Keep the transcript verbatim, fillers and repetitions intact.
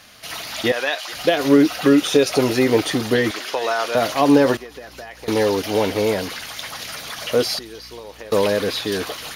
Yeah, that that root root system's even too big to pull out. Uh, I'll never get that back in there with one hand. Let's see this little head of lettuce here.